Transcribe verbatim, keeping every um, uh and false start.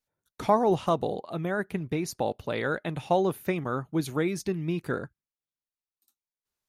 Carl Hubbell, American baseball player and Hall of Famer, was raised in Meeker.